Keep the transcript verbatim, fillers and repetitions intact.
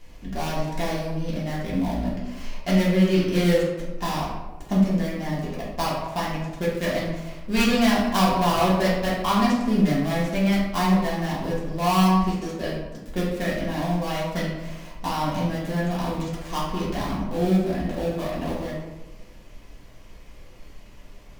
God is guiding me in every moment. And there really is uh, something very magic about finding scripture and reading it out loud, but, but honestly memorizing it. I have done that with long pieces of scripture in my own life, and um, in my journal I would just copy it down over and over and over.